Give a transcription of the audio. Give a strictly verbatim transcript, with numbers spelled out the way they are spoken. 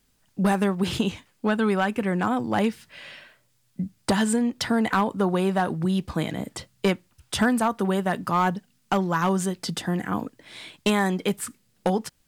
whether we whether we like it or not, life doesn't turn out the way that we plan it. It turns out the way that God allows it to turn out. And it's ultimately